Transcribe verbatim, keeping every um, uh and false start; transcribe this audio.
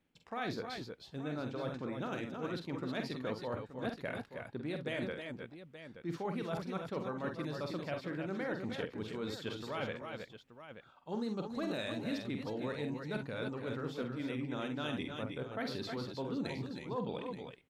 prizes. And then on July twenty-ninth, orders came from Mexico for Metcalf to be abandoned. Before he left in October, Martinez also captured an American ship, which was just arriving. Only Maquina and his people were in Nootka in the winter of seventeen eighty-nine ninety, but the crisis was ballooning globally.